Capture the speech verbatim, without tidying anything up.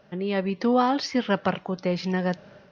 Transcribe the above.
esdevenir habitual si repercuteix negativament.